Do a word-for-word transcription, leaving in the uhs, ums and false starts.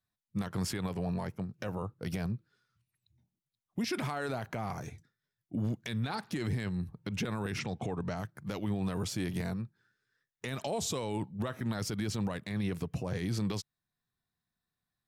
Not going to see another one like him ever again. We should hire that guy and not give him a generational quarterback that we will never see again. And also recognize that he doesn't write any of the plays and doesn't